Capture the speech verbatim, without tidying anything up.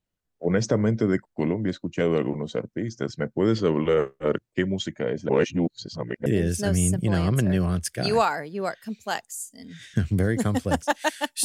Honestamente, de Colombia he escuchado a algunos artistas. ¿Me puedes hablar qué música es la que uses, amiga? It is. No I mean, you know, I'm a simple answer. nuanced guy. You are. You are complex. And I'm very complex.